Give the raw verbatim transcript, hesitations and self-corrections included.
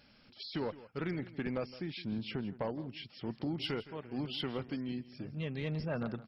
Все, рынок перенасыщен, ничего не получится. Вот лучше, лучше в это не идти. Не, ну я не знаю, надо